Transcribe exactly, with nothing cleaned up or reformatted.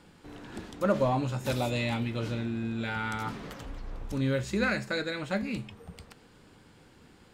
Bueno, pues vamos a hacer la de amigos de la universidad, esta que tenemos aquí.